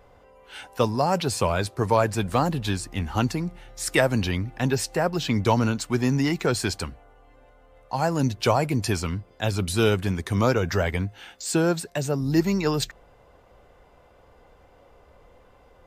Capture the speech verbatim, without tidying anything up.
The larger size provides advantages in hunting, scavenging, and establishing dominance within the ecosystem. Island gigantism, as observed in the Komodo dragon, serves as a living illustration